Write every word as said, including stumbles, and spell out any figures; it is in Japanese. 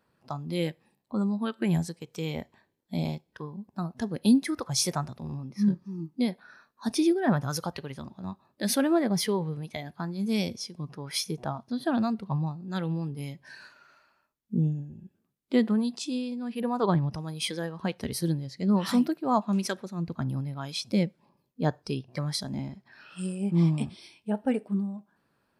たんで、子供保育園に預けて、えー、っとなんか多分延長とかしてたんだと思うんです、うんうん、ではちじぐらいまで預かってくれたのかな。でそれまでが勝負みたいな感じで仕事をしてた。そしたらなんとかまあなるもんで、うん、で土日の昼間とかにもたまに取材が入ったりするんですけど、はい、その時はファミサポさんとかにお願いしてやっていってましたね。へえ、うん、えやっぱりこの